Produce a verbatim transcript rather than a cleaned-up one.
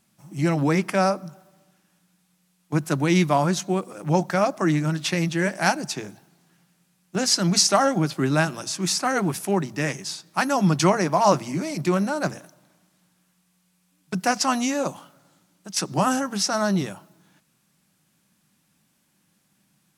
You going to wake up with the way you've always w- woke up, or are you going to change your attitude? Listen, we started with relentless. We started with forty days. I know majority of all of you, you ain't doing none of it. But that's on you. That's one hundred percent on you.